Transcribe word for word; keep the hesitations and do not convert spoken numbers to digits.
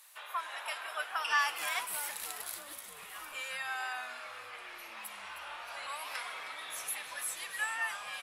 prendre quelques records à Agnès. Et euh, bon, si c'est possible.